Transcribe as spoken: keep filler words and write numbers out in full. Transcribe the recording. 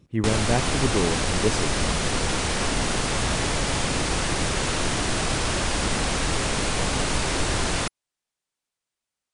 He ran back to the door and whistled.